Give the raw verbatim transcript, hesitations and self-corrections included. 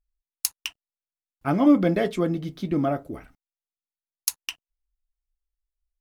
Ang'o ma bendechwa nigi kido marakwar?